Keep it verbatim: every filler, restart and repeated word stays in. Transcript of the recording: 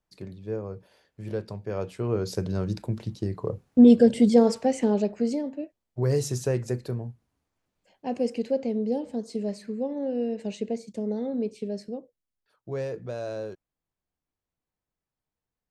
Parce que l'hiver, euh, vu la température, euh, ça devient vite compliqué, quoi. Mais quand tu dis un spa, c'est un jacuzzi un peu? Ouais, c'est ça exactement. Ah, parce que toi, t'aimes bien, enfin, tu vas souvent. euh, Enfin, je sais pas si t'en as un, mais tu vas souvent. Ouais, bah